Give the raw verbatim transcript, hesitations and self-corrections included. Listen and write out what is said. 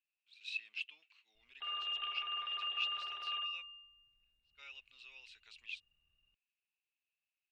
семь штук. У американцев тоже единичная станция была. Skylab назывался, космическая.